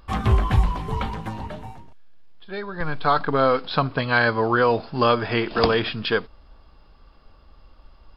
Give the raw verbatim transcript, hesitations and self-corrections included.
Today we're going to talk about something I have a real love-hate relationship